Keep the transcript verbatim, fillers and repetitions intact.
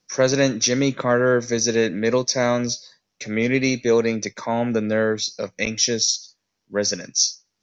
President Jimmy Carter visited Middletown's community building to calm the nerves of anxious residents.